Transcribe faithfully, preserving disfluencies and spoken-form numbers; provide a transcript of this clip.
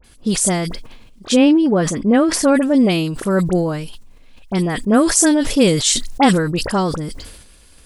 He said Jamie wasn't no sort of a name for a boy, and that no son of his should ever be called it.